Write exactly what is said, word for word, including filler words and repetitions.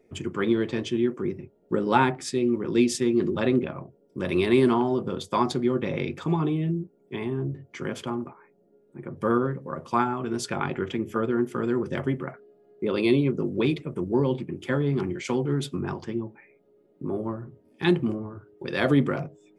want you to bring your attention to your breathing, relaxing, releasing, and letting go, letting any and all of those thoughts of your day come on in and drift on by, like a bird or a cloud in the sky, drifting further and further with every breath, feeling any of the weight of the world you've been carrying on your shoulders melting away, more and more with every breath.